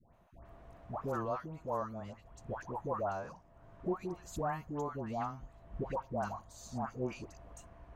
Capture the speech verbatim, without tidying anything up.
If you're looking for a minute to crocodile, quickly swam toward the young hippopotamus and ate it.